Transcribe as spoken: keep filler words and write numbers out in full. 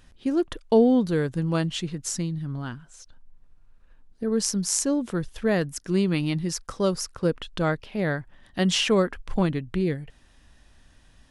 He looked older than when she had seen him last. There were some silver threads gleaming in his close-clipped dark hair and short, pointed beard.